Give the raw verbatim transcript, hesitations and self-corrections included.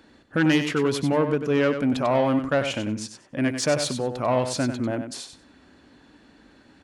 Her nature was morbidly open to all impressions, inaccessible to all sentiments.